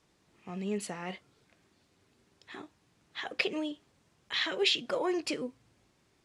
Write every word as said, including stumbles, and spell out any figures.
on the inside. How, how can we, how is she going to?